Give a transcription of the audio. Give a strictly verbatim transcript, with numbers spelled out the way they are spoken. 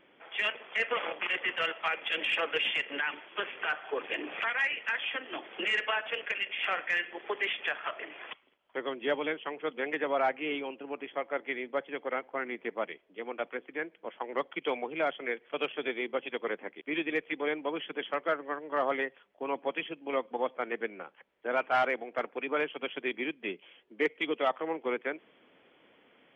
এবং বিরোধী দল পাঁচজন সদস্যের নাম প্রস্তাব করবেন। তারাই আসন্ন নির্বাচনকালীন সরকারের উপদেষ্টা হবেন। বেগম জিয়া বলেন, সংসদ ভেঙে যাওয়ার আগে এই অন্তর্বর্তী সরকারকে নির্বাচিত করে নিতে পারে, যেমনটা প্রেসিডেন্ট ও সংরক্ষিত মহিলা আসনের সদস্যদের নির্বাচিত করে থাকে। বিরোধী নেত্রী বলেন, ভবিষ্যতে সরকার গঠন করা হলে কোনো প্রতিশোধমূলক ব্যবস্থা নেবেন না। যারা তার এবং তার পরিবারের সদস্যদের বিরুদ্ধে ব্যক্তিগত আক্রমণ করেছেন